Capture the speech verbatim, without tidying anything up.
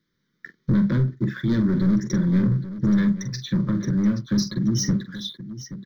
La pâte est friable de l'extérieur, mais la texture intérieure reste lisse et douce.